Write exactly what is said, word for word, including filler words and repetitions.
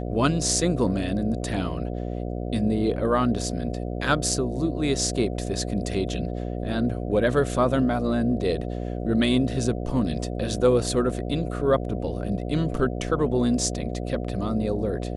One single man in the town, in the arrondissement, absolutely escaped this contagion, and, whatever Father Madeleine did, remained his opponent, as though a sort of incorruptible and imperturbable instinct kept him on the alert.